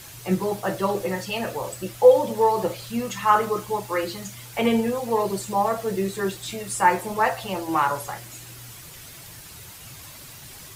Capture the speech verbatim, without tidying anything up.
in both adult entertainment worlds. The old world of huge Hollywood corporations and a new world of smaller producers, tube sites, and webcam model sites.